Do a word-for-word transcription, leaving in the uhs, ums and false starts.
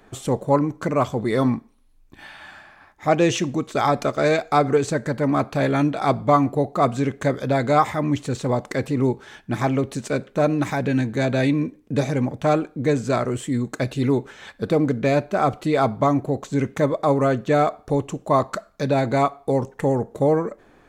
ስቶክሆልም ክራኸቡ እዮም ሓደ ሽጉጥ ዝዓጠቐ ኣብ ርእሰ ከተማ ታይላንድ ኣብ ባንኮክ ኣብ ዝርከብ ዕዳጋ ሓሙሽተ ሰባት ቀቲሉ ንሓለውቲ ጸጥታን ሓደ ነጋዳይን ድሕሪ ምቕታል ገዛ ርእሱ እዩ ቀቲሉ እቶም ግዳያት ኣብቲ ኣብ ባንኮክ ዝርከብ ኣውራጃ ፖቱኳክ ዕዳጋ ኦርቶርኮር